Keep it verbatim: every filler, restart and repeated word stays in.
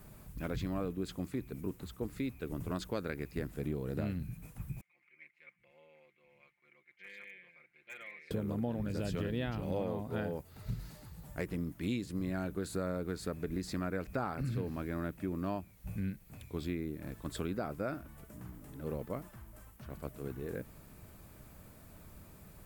ha racimolato due sconfitte, brutte sconfitte contro una squadra che ti è inferiore, dai. Mm. Complimenti al Bodo, a quello che ci ha saputo far vedere. Cioè, l'amore non esageriamo, gioco, no? eh. ai tempismi, a questa, questa bellissima realtà, insomma, mm. che non è più, no? Mm. così eh, consolidata in Europa, ce l'ha fatto vedere.